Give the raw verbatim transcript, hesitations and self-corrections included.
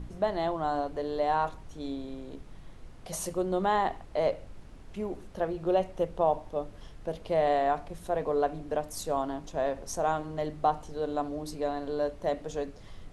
Bene, è una delle arti che secondo me è più, tra virgolette, pop, perché ha a che fare con la vibrazione, cioè sarà nel battito della musica, nel tempo, cioè